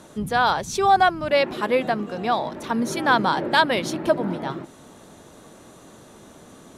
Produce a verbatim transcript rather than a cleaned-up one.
앉아 시원한 물에 발을 담그며 잠시나마 땀을 식혀봅니다.